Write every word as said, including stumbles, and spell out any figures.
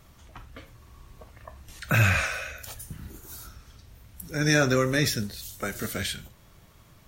And yeah, they were Masons by profession.